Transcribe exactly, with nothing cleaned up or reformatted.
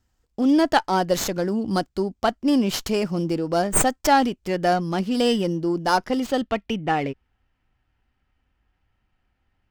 ಉನ್ನತ ಆದರ್ಶಗಳು ಮತ್ತು ಪತ್ನಿನಿಷ್ಠೆ ಹೊಂದಿರುವ ಸಚ್ಚಾರಿತ್ರ್ಯದ ಮಹಿಳೆ ಎಂದು ದಾಖಲಿಸಲ್ಪಟ್ಟಿದ್ದಾಳೆ.